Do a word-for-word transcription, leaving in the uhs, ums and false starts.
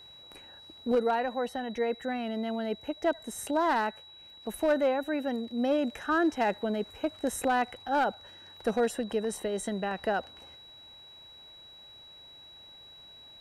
would ride a horse on a draped rein, and then when they picked up the slack, before they ever even made contact, when they picked the slack up, the horse would give his face and back up.